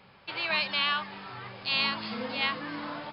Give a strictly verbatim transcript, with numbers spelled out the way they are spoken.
Right now, and yeah.